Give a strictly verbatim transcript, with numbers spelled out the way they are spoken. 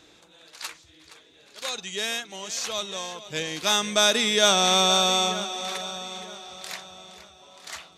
یه بار دیگه ماشاءالله پیغمبریه